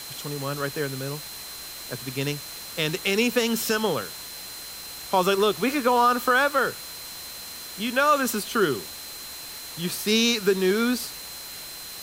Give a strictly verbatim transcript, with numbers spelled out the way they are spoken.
Verse twenty-one, right there in the middle, at the beginning. And anything similar. Paul's like, look, we could go on forever. You know this is true. You see the news.